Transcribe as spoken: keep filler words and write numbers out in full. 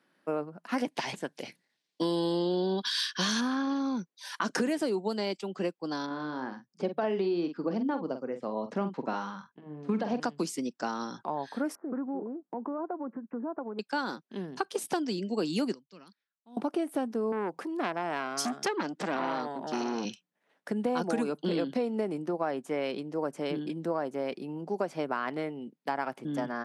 어 하겠다 했었대. 어. 아. 아 그래서 요번에 좀 그랬구나. 재빨리 그거 했나 보다 그래서 트럼프가. 음. 둘 다 핵 갖고 있으니까. 어 그럴 수도 그리고 어 그거 하다 보니 조사하다 보니까 음. 파키스탄도 인구가 이억이 넘더라. 어 파키스탄도 큰 나라야. 진짜 많더라 어, 거기. 어. 근데 아, 뭐 그리고, 옆에 음. 옆에 있는 인도가 이제 인도가 제일 음. 인도가 이제 인구가 제일 많은 나라가 됐잖아. 음.